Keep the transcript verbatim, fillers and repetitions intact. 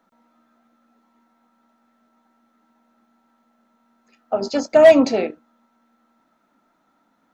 I was just going to.